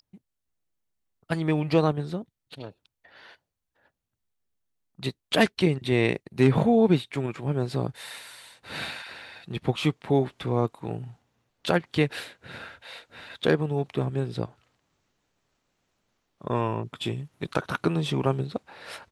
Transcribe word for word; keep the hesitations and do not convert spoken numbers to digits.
아니면 운전하면서 응. 이제 짧게 이제 내 호흡에 집중을 좀 하면서 이제 복식 호흡도 하고 짧게 짧은 호흡도 하면서 어 그치 딱딱 끊는 식으로 하면서